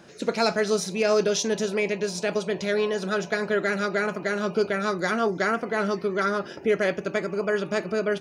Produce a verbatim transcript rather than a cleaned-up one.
Supercalifragilisticexpialidocious disestablishmentarianism, hundred ground, groundhog, groundhog, groundhog, cook, groundhog, groundhog, groundhog, groundhog, cook, groundhog, Peter Pan, put the peck of peck of birds, a peck of peck of birds.